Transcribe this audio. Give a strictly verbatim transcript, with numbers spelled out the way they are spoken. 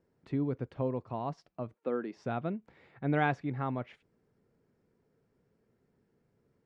two with a total cost of thirty-seven, and they're asking how much